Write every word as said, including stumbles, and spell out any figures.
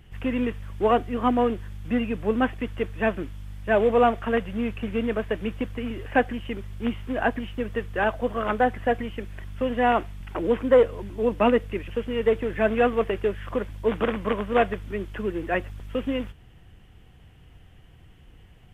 іскер емес, оған үй қамауын беруге болмас пе деп жаздым. Жаңа о баланың қалай дүниеге келгеніне бастап мектепте с отличием, институттың отлично бітірді, жаңа қозғағанда с отличием. Соны жаңа осындай ол бал еді деп. Сосын енді әйтеуір жанұялы болса, әйтеуір шүкір, ол бір бір қызы бар деп мен түгел енді айтып. Сосын енді